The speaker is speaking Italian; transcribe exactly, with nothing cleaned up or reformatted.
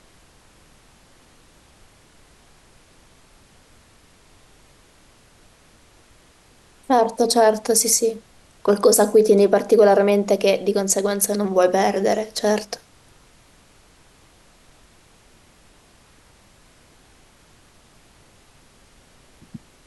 Certo, certo, sì, sì. Qualcosa a cui tieni particolarmente che di conseguenza non vuoi perdere, certo.